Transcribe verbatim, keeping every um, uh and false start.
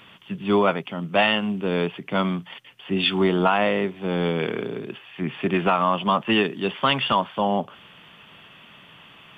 studio avec un band, euh, c'est comme, c'est joué live, euh, c'est, c'est des arrangements. Tu sais, il y, y a cinq chansons